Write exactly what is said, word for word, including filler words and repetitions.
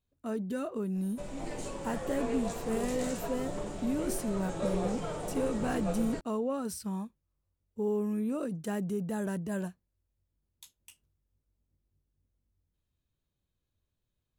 Ọjọ́ òní, atẹ́gùn fẹ́ẹ́rẹ́fẹ́ yóò sì wà pẹ̀lú tí ó bá di ọwọ́ ọ̀sán. Oòrùn yóò jáde dáradára.